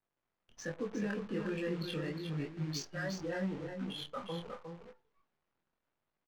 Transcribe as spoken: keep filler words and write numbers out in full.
Sa popularité rejaillit sur la ligne des Ulstein, Yann et Rufus. Par contre, par contre,